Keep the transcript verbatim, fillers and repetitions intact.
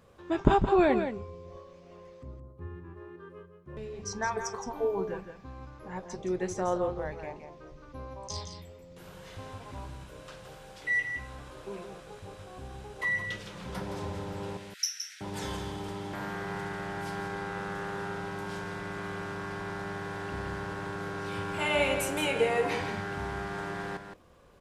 My popcorn! Wait, now it's cold. I have to do this all over again. Hey, it's me again.